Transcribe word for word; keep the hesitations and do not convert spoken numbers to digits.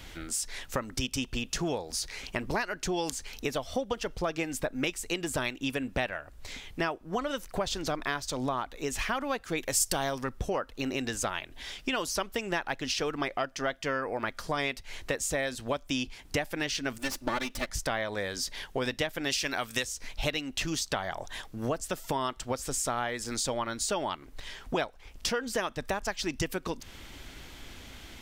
from D T P Tools. And Blattner Tools is a whole bunch of plugins that makes InDesign even better. Now, one of the questions I'm asked a lot is, how do I create a style report in InDesign? You know, something that I could show to my art director or my client that says what the definition of this body text style is, or the definition of this heading two style. What's the font, what's the size, and so on and so on. Well, it turns out that that's actually difficult